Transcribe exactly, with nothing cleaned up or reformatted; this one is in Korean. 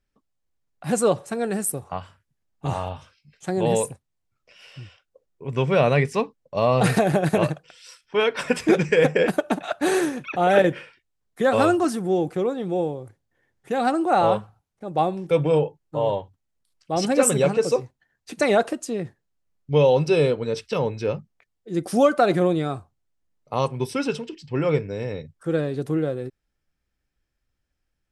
했어. 상견례 했어. 아, 어, 아, 상견례 너, 했어. 음. 너 후회 안 하겠어? 아, 아, 후회할 것 같은데. 아이, 그냥 하는 어, 거지 뭐. 결혼이 뭐 그냥 하는 어. 거야. 그냥 마음 그 뭐, 어, 어, 마음 식장은 생겼으니까 하는 거지. 예약했어? 식장 예약했지. 뭐야, 언제, 뭐냐, 식장 언제야? 이제 구월 달에 결혼이야. 아, 그럼 너 슬슬 청첩지 돌려야겠네. 그래, 이제 돌려야 돼.